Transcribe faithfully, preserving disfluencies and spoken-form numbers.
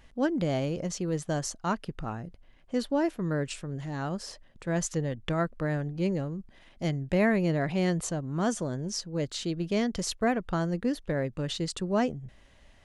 One day, as he was thus occupied, his wife emerged from the house, dressed in a dark brown gingham, and bearing in her hand some muslins, which she began to spread upon the gooseberry bushes to whiten.